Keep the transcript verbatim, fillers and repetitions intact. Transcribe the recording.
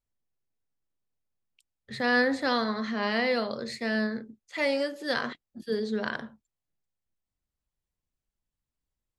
山上还有山，猜一个字啊，字是吧？